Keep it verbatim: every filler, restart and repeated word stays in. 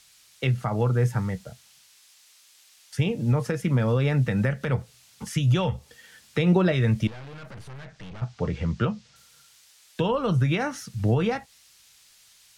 en favor de esa meta. ¿Sí? No sé si me voy a entender, pero si yo tengo la identidad de una persona activa, por ejemplo, todos los días voy a